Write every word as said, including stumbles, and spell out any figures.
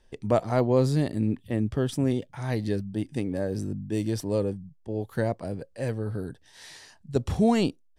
But I wasn't, and, and personally, I just be, think that is the biggest load of bull crap I've ever heard. The point